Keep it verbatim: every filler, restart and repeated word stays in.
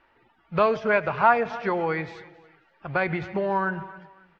Those who have the highest joys, a baby's born,